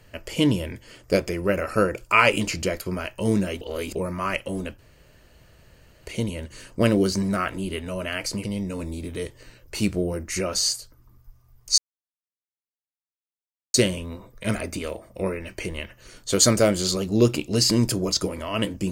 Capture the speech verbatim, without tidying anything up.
opinion that they read or heard. I interject with my own idea or my own opinion when it was not needed. No one asked me, no one needed it. People were just saying an ideal or an opinion. So sometimes it's like looking, listening to what's going on and being